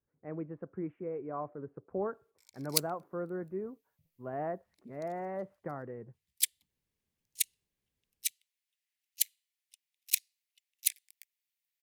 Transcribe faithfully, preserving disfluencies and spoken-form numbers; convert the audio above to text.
and we just appreciate y'all for the support. And then without further ado, let's get started.